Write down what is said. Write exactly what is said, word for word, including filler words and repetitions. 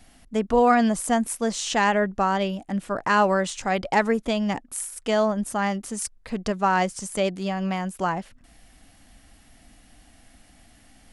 They bore in the senseless, shattered body, and for hours tried everything that skill and scientists could devise to save the young man's life.